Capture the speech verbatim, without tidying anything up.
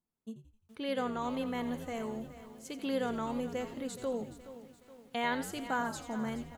Κληρονόμοι μεν Θεού, συγκληρονόμοι δε Χριστού. Εάν συμπάσχομεν,